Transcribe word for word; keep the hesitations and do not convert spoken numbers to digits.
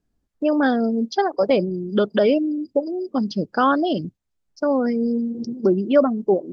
Nhưng mà chắc là có thể đợt đấy em cũng còn trẻ con ấy, xong rồi bởi vì yêu bằng tuổi